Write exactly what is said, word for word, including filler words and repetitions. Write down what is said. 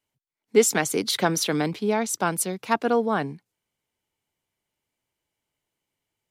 This message comes from N P R sponsor Capital One.